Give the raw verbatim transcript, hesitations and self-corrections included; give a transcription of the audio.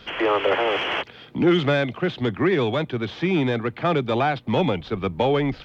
beyond our house. Newsman Chris McGreal went to the scene and recounted the last moments of the Boeing